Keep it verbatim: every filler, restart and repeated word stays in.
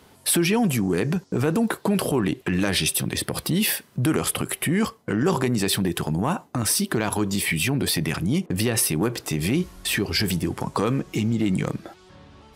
Ce géant du web va donc contrôler la gestion des sportifs, de leur structure, l'organisation des tournois ainsi que la rediffusion de ces derniers via ses web T V sur jeux vidéo point com et Millennium.